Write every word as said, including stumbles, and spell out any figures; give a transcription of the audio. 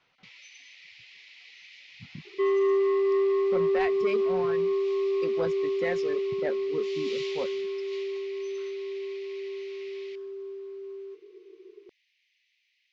From that day on, it was the desert that would be important.